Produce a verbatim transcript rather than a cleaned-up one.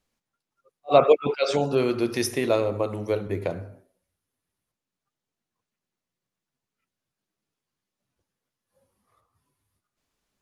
La bonne occasion de de tester la ma nouvelle bécane.